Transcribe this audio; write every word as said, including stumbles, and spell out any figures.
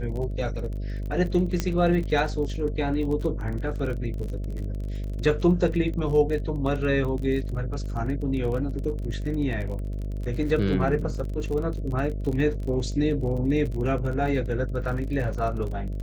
वो क्या करो। अरे तुम किसी के बारे में क्या सोच रहे हो क्या नहीं, वो तो घंटा फर्क नहीं पड़ता किसी का। जब तुम तकलीफ में होगे, तुम मर रहे होगे, तुम्हारे पास खाने को नहीं होगा ना, तो तो पूछने नहीं आएगा। लेकिन जब तुम्हारे पास हम्म सब कुछ होगा ना, तो तुम्हारे तुम्हें कोसने, बोलने, बुरा भला या गलत बताने के लिए हजार लोग आएंगे।